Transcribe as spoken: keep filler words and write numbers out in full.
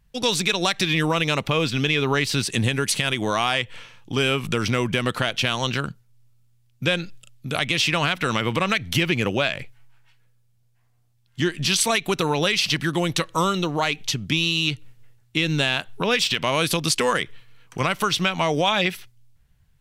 goal is to get elected and you're running unopposed. In many of the races in Hendricks County where I live, there's no Democrat challenger. Then I guess you don't have to earn my vote, but I'm not giving it away. You're just like with a relationship, you're going to earn the right to be in that relationship. I've always told the story. When I first met my wife,